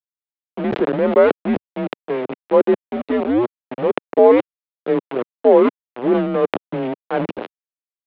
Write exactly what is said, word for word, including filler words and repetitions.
Please remember this is a recorded interview, not all, and the call will not be answered.